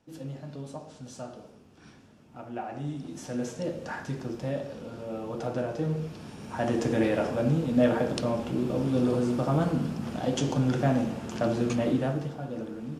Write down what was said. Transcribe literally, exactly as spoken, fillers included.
فنيحن توصق سلساتو قبل علي سلسلة تحت كلتا وتحضراتهم حدا تغير رغبني إنه بحب تنطو أو يلو هزب كمان أيشو كن الكاني كابزر من إيدا بدي حاجة لبني